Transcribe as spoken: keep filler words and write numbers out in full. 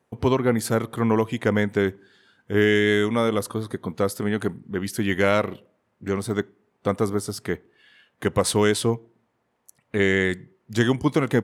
No puedo organizar cronológicamente. Eh, una de las cosas que contaste, Miño, que me viste llegar, yo no sé de tantas veces que, que pasó eso. Eh, llegué a un punto en el que